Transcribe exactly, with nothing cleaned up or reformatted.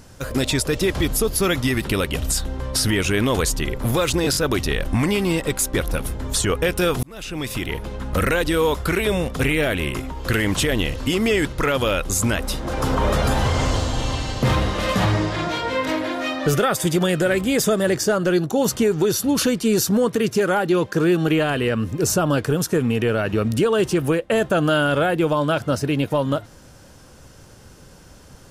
На частоте пятьсот сорок девять килогерц. Свежие новости, важные события, мнения экспертов. Все это в нашем эфире. Радио Крым Реалии. Крымчане имеют право знать. Здравствуйте, мои дорогие, с вами Александр Янковский. Вы слушаете и смотрите радио Крым Реалии. Самое крымское в мире радио. Делаете вы это на радиоволнах, на средних волнах.